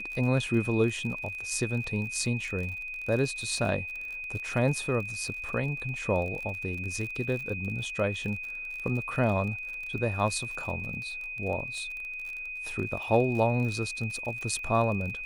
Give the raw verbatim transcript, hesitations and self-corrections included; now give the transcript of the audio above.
English Revolution of the seventeenth century, that is to say, the transfer of the supreme control of the executive administration from the Crown to the House of Commons, was, through the whole long existence of this Parliament,